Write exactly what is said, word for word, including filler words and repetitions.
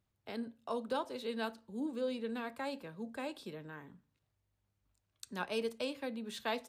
En ook dat is inderdaad, hoe wil je ernaar kijken? Hoe kijk je ernaar? Nou, Edith Eger die beschrijft